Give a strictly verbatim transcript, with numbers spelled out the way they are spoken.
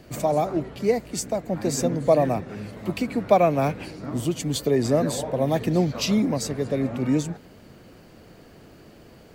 Falar o que é que está acontecendo no Paraná. Por que que o Paraná, nos últimos três anos, o Paraná que não tinha uma Secretaria de Turismo,